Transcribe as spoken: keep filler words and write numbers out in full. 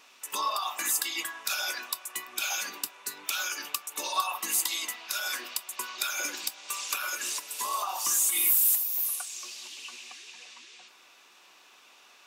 Boğa whisky, öl, öl, öl. Boğa whisky, öl, öl, öl. Boğa whisky.